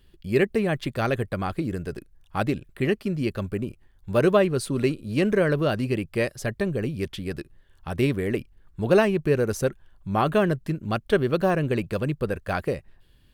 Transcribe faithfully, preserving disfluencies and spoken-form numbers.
இரட்டையாட்சி காலகட்டமாக இருந்தது, அதில் கிழக்கிந்திய கம்பெனி வருவாய் வசூலை இயன்ற அளவு அதிகரிக்க சட்டங்களை இயற்றியது, அதேவேளை முகலாயப் பேரரசர் மாகாணத்தின் மற்ற விவகாரங்களைக் கவனிப்பதற்காக.